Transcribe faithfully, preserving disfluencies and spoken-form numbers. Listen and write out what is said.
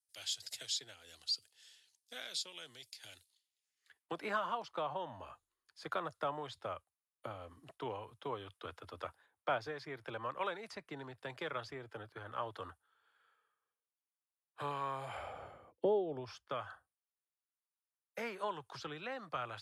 päässyt, käy sinä ajamassa. Tää se ole mikään. Mutta ihan hauskaa hommaa. Se kannattaa muistaa ähm, tuo, tuo juttu, että tota, pääsee siirtelemään. Olen itsekin nimittäin kerran siirtänyt yhden auton äh, Oulusta. Ei ollut, kun se oli Lempäälästä